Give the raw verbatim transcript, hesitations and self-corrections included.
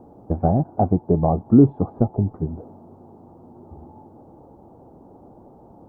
vert avec des bases bleues sur certaines plumes.